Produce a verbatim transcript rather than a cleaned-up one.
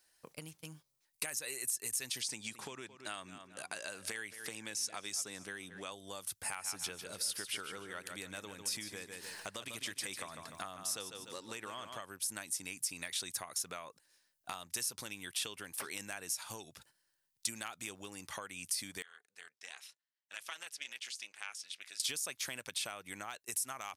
anything. Guys, it's it's interesting. You quoted um, a, a very famous, obviously, and very well-loved passage of, of Scripture earlier. I'll give you another one, too, that I'd love to get your take on. Um, so later on, Proverbs nineteen eighteen actually talks about um, disciplining your children, for in that is hope. Do not be a willing party to their, their death. And I find that to be an interesting passage, because just like train up a child, you're not. It's not optional.